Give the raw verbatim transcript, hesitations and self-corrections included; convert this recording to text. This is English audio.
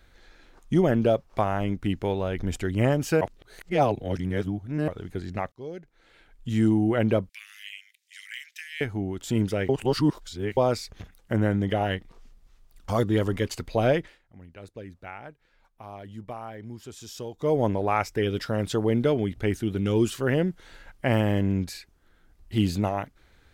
you end up buying people like Mister Janssen, because he's not good. You end up buying Llorente, who it seems like plus, and then the guy hardly ever gets to play, and when he does play, he's bad. Uh, you buy Musa Sissoko on the last day of the transfer window, and we pay through the nose for him, and he's not